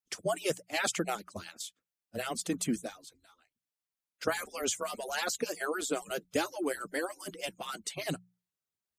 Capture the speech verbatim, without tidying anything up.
twentieth astronaut class, announced in two thousand nine. Travelers from Alaska, Arizona, Delaware, Maryland, and Montana